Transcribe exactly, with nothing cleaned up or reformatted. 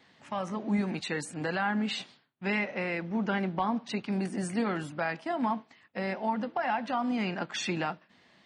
fazla uyum içerisindelermiş. Ve e, burada hani band çekim biz izliyoruz belki ama e, orada bayağı canlı yayın akışıyla